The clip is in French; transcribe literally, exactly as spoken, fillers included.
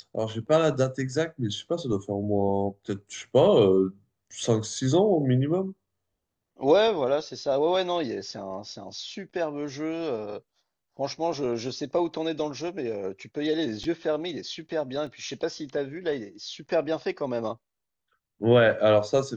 Alors, j'ai pas la date exacte, mais je sais pas, ça doit faire au moins, peut-être, je sais pas, euh, cinq six ans au minimum. Ouais, voilà, c'est ça. Ouais, ouais, non, il est- c'est un, c'est un superbe jeu. euh, Franchement, je, je sais pas où t'en es dans le jeu, mais euh, tu peux y aller les yeux fermés, il est super bien. Et puis je sais pas si t'as vu, là, il est super bien fait quand même, hein. Ouais, alors ça, c'est